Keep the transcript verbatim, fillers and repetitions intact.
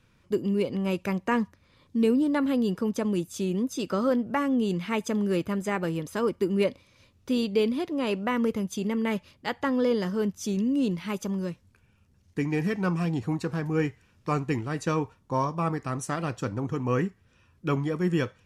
tự nguyện ngày càng tăng. Nếu như năm hai nghìn không trăm mười chín chỉ có hơn ba nghìn hai trăm người tham gia bảo hiểm xã hội tự nguyện, thì đến hết ngày ba mươi tháng chín năm nay đã tăng lên là hơn chín nghìn hai trăm người. Tính đến hết năm hai nghìn không trăm hai mươi, toàn tỉnh Lai Châu có ba mươi tám xã đạt chuẩn nông thôn mới, đồng nghĩa với việc